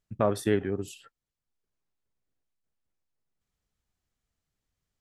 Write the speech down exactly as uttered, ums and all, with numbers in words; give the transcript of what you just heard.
tavsiye ediyoruz.